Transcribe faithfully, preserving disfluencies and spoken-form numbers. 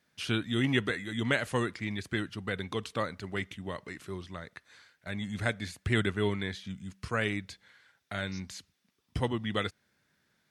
So you're in your bed, you're metaphorically in your spiritual bed, and God's starting to wake you up. It feels like, and you, you've had this period of illness. You, you've prayed, and probably by the